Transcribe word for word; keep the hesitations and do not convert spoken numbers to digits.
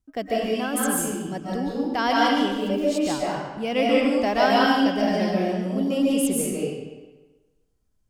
ಕತೆಯಿಲ್ಲಾ ಸಿರಿ ಮತ್ತು ತಾರೀಖ್ ಫರಿಷ್ತಾ ಎರಡೂ ತರಾಯಿ ಕದನಗಳನ್ನು ಉಲ್ಲೇಖಿಸಿವೆ.